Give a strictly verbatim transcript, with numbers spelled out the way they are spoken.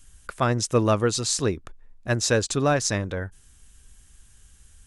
finds the lovers asleep and says to Lysander,